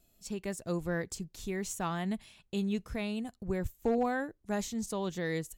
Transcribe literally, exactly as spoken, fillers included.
take us over to Kherson in Ukraine, where four Russian soldiers